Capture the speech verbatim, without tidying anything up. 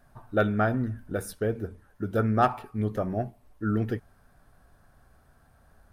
L'Allemagne, la Suède, le Danemark notamment, l'ont expérimenté.